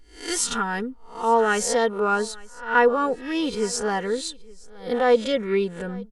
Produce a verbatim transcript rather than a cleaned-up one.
This time, all I said was, I won't read his letters, and I did read them.